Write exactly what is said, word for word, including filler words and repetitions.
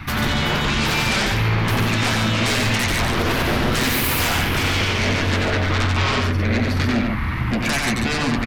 Track and field.